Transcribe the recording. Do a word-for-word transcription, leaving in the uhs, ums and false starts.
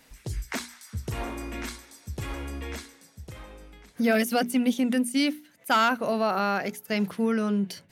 Ja, es war ziemlich intensiv, zart, aber auch extrem cool und